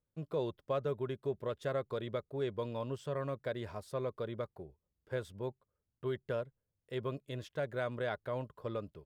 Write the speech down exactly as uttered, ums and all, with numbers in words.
ଙ୍କ ଉତ୍ପାଦଗୁଡ଼ିକୁ ପ୍ରଚାର କରିବାକୁ ଏବଂ ଅନୁସରଣକାରୀ ହାସଲ କରିବାକୁ ଫେସବୁକ୍, ଟ୍ୱିଟର ଏବଂ ଇନଷ୍ଟାଗ୍ରାମରେ ଆକାଉଣ୍ଟ ଖୋଲନ୍ତୁ ।